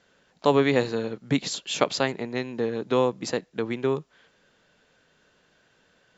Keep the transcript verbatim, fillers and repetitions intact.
Top of it has a big shop sign and then the door beside the window